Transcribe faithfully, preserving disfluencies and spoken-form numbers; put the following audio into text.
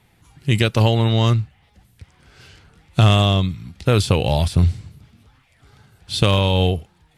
He got the hole in one. Um, that was so awesome. So